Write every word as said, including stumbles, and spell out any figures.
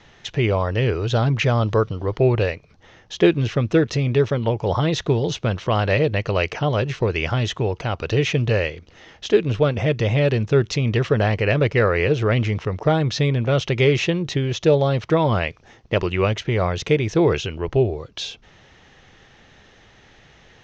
X P R News, I'm John Burton reporting. Students from thirteen different local high schools spent Friday at Nicolet College for the High School Competition Day. Students went head-to-head in thirteen different academic areas, ranging from crime scene investigation to still-life drawing. W X P R's Katie Thorson reports.